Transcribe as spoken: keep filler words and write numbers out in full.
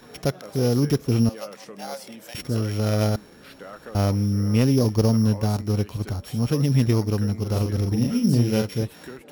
Tak, ludzie, którzy że e, mieli ogromny dar do rekrutacji. Może nie mieli ogromnego daru do robienia innych rzeczy,